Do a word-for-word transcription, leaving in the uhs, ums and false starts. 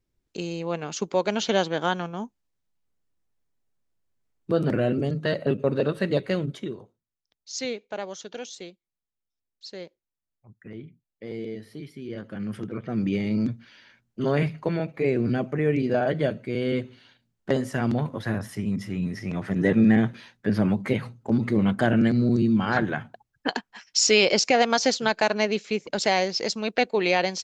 Y bueno, supongo que no serás vegano, ¿no? Bueno, realmente el cordero sería que un chivo. Sí, para vosotros sí, sí. Ok. Eh, sí, sí, acá nosotros también no es como que una prioridad, ya que pensamos, o sea, sin, sin, sin ofender ni nada, pensamos que es como que una carne muy mala. Sí, es que además es una carne difícil, o sea, es, es muy peculiar en